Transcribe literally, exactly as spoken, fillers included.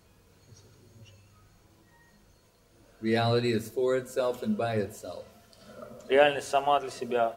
Reality is for itself and by itself. Реальность сама для себя,